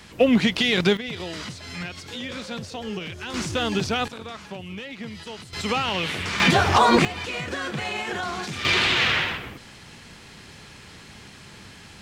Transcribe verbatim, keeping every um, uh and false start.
Omgekeerde wereld met Iris en Sander aanstaande zaterdag van negen tot twaalf. De omgekeerde wereld.